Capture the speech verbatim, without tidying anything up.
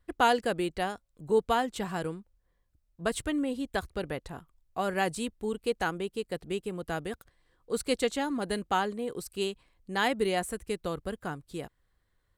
کھیٹر پال کا بیٹا گوپال چہارم بچپن میں ہی تخت پر بیٹھا اور راجیب پور کے تانبے کے کتبے کے مطابق اس کے چچا مدن پال نے اس کے نائب ریاست کے طور پر کام کیا۔